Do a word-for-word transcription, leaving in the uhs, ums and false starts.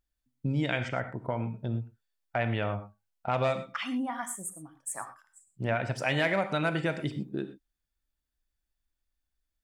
nie einen Schlag bekommen in einem Jahr. Aber ein Jahr hast du es gemacht, das ist ja auch krass. Ja, ich habe es ein Jahr gemacht, dann habe ich gedacht, ich...